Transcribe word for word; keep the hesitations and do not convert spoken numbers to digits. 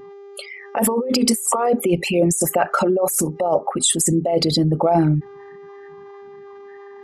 I've already described the appearance of that colossal bulk which was embedded in the ground.